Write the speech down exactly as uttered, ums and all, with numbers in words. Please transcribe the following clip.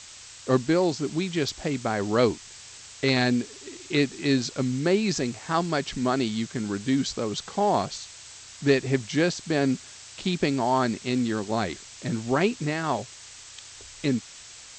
are bills that we just pay by rote. And it is amazing how much money you can reduce those costs that have just been keeping on in your life. And right now, in